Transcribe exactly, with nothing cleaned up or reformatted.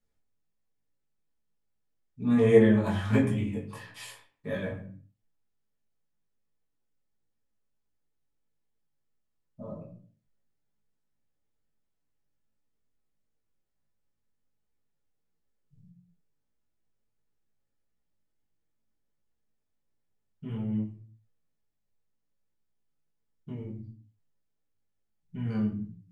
غير المعلومات دي. يعني آه. مم. مم. مم.